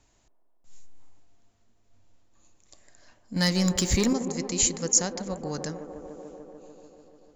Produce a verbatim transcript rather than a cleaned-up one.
новинки фильмов две тысячи двадцатого года